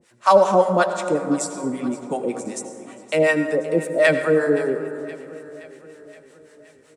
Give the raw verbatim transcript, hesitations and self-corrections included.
how how much can these two really coexist? And if ever